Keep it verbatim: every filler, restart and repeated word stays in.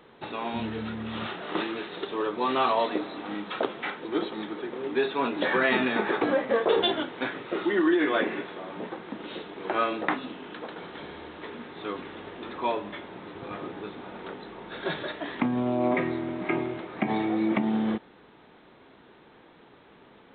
song. This sort of, well, not all these songs. Well, this one in particular? This one's brand new. We really like this song. Um, so, it's called, uh, it doesn't matter what it's called.